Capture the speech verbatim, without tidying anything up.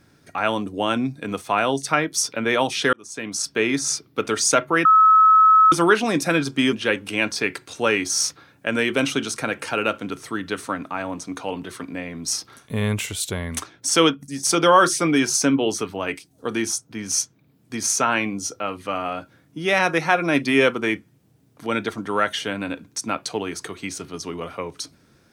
island one in the file types, and they all share the same space, but they're separated. It was originally intended to be a gigantic place, and they eventually just kind of cut it up into three different islands and called them different names. Interesting. So, it, so there are some of these symbols of like, or these these these signs of, uh, yeah, they had an idea, but they went a different direction, and it's not totally as cohesive as we would have hoped.